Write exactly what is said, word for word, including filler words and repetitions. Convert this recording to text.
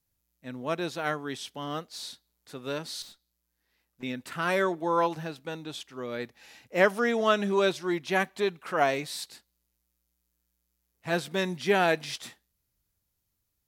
And what is our response to this? The entire world has been destroyed. Everyone who has rejected Christ has been judged